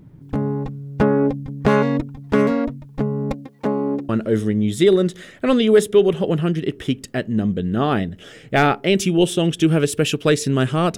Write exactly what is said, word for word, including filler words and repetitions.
Over in New Zealand, and on the U S Billboard Hot one hundred it peaked at number nine. Our anti-war songs do have a special place in my heart.